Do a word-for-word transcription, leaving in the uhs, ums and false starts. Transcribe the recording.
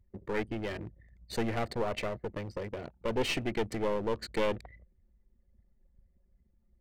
break again. So you have to watch out for things like that. But this should be good to go. It looks good.